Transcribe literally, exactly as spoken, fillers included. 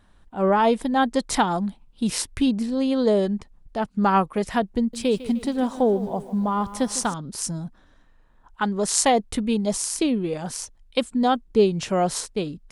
Arriving at the town, he speedily learned that Margaret had been taken to the home of Martha Sampson and was said to be in a serious, if not dangerous, state.